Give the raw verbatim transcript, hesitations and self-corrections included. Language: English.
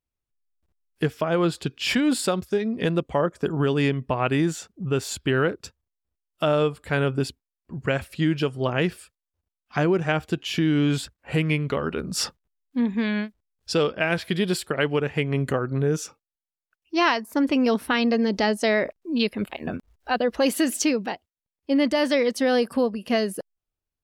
if I was to choose something in the park that really embodies the spirit of kind of this refuge of life, I would have to choose hanging gardens. Mm-hmm. So, Ash, could you describe what a hanging garden is? Yeah, it's something you'll find in the desert. You can find them other places too, but in the desert, it's really cool because